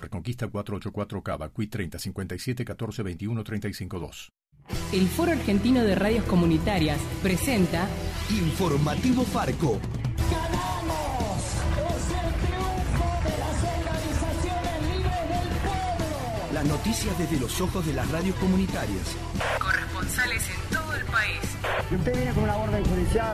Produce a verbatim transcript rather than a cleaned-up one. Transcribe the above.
Reconquista cuatrocientos ochenta y cuatro Cava, Q I treinta, cincuenta y siete, catorce, veintiuno, treinta y cinco dos. El Foro Argentino de Radios Comunitarias presenta Informativo Farco. ¡Ganamos! ¡Es el triunfo de las organizaciones libres del pueblo! Las noticias desde los ojos de las radios comunitarias. Corresponsales en todo el país. Y usted viene con una orden judicial.